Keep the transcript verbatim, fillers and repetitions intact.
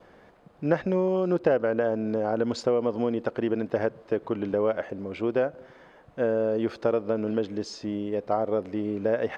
نحن نتابع الآن على مستوى مضموني، تقريبا انتهت كل اللوائح الموجودة. يفترض أن المجلس يتعرض للائحة